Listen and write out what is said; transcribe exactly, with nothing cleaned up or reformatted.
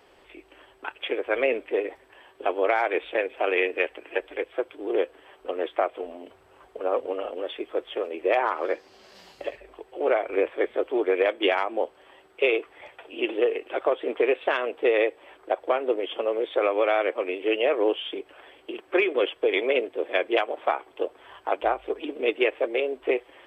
Sì, ma certamente lavorare senza le, le attrezzature non è stata un, una, una, una situazione ideale. Eh, ora le attrezzature le abbiamo e il, la cosa interessante è, da quando mi sono messo a lavorare con l'ingegner Rossi, il primo esperimento che abbiamo fatto ha dato immediatamente